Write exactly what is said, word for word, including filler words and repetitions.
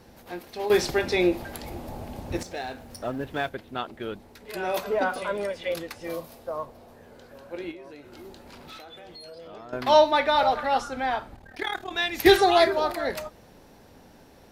I'm totally sprinting. It's bad. On this map, it's not good. Yeah, no. yeah I'm gonna change it too. So. What are you using? Shotgun? Um, oh my God! I'll cross the map. Careful, man! He's, he's a White Walker.